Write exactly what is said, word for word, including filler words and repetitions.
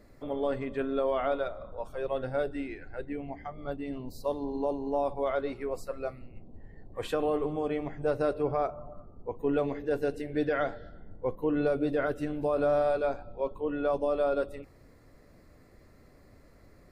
الله جل وعلا وخير الهدي هدي محمد صلى الله عليه وسلم وشر الأمور محدثاتها وكل محدثة بدعة وكل بدعة ضلالة وكل ضلالة